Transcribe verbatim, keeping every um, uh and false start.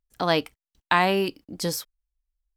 like, I just